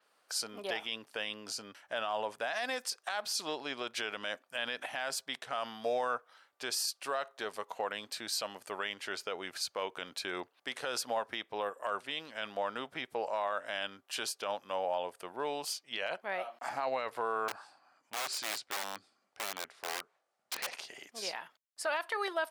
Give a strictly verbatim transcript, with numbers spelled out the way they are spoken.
and yeah. digging things and, and all of that. And it's absolutely legitimate, and it has become more destructive according to some of the rangers that we've spoken to, because more people are RVing and more new people are and just don't know all of the rules yet. Right. Uh, however, Lucy's been painted for decades. Yeah. So after we left